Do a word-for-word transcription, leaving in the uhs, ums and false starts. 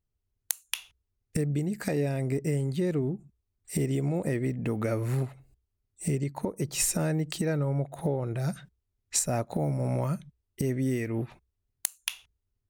Ebbinika yange enjeru erimu ebiddugavu. Eriko ekisaanikira n'omukonda ssaako omumwa ebyeru.